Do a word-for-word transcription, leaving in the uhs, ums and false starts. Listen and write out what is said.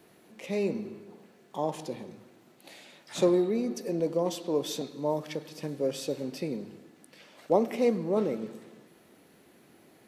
came after him. So we read in the Gospel of Saint Mark chapter ten verse seventeen, one came running